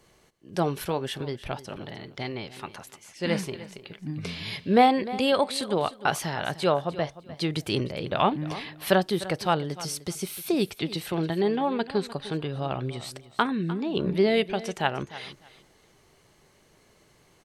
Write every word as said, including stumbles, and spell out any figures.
de frågor som vi pratar om, den, den är fantastisk. Så det är snilligt, kul. Mm. Men det är också då så här att jag har bett bjudit in dig idag mm. för att du ska tala lite specifikt utifrån den enorma kunskap som du har om just amning. Vi har ju pratat här om